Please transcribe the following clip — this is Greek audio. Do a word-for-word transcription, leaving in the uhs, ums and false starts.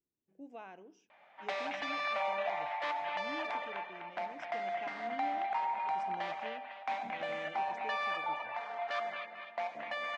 βάρους, οι οποίες είναι απαράδεκτες, μη επικαιροποιημένες και με καμία επιστημονική υποστήριξη από πίσω.